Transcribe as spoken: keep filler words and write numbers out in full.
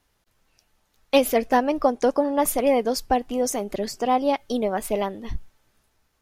El certamen contó con una serie de dos partidos entre Australia y Nueva Zelanda.